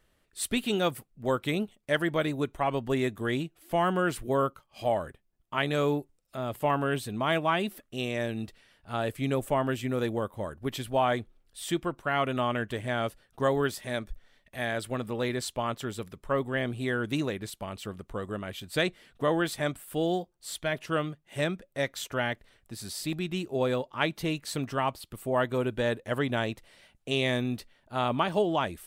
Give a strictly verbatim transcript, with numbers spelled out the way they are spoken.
Speaking of working, everybody would probably agree, farmers work hard. I know uh, farmers in my life, and uh, if you know farmers, you know they work hard, which is why super proud and honored to have Growers Hemp as one of the latest sponsors of the program here, the latest sponsor of the program, I should say. Growers Hemp Full Spectrum Hemp Extract. This is C B D oil. I take some drops before I go to bed every night, and uh, my whole life